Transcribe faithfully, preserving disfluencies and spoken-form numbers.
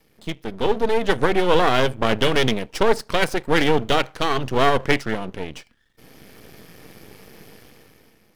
Keep the golden age of radio alive by donating at choice classic radio dot com to our Patreon page.